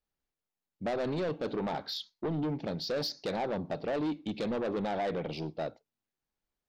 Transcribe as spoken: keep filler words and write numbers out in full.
Va venir el Petromax, un llum francès que anava amb petroli i que no va donar gaire resultat.